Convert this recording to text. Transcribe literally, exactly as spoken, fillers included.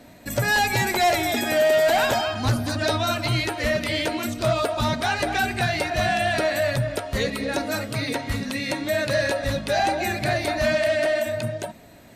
गिर गई रे मस्त जवानी तेरी मुझको पागल कर गई रे तेरी नजर की बिजली मेरे दिल पे गिर गई रे।